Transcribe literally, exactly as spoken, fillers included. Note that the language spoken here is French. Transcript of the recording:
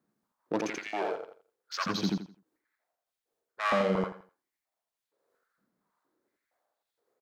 Moi, je te dis, euh, c'est impossible. Ah, ouais.